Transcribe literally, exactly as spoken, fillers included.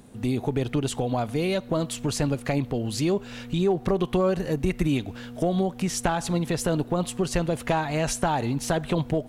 de coberturas como aveia, quantos por cento vai ficar em pousio, e o produtor de trigo, como que está se manifestando, quantos por cento vai ficar esta área. A gente sabe que é um pouco